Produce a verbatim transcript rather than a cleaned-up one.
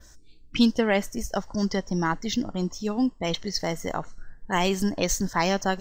Pinterest ist aufgrund der thematischen Orientierung, beispielsweise auf Reisen, Essen, Feiertage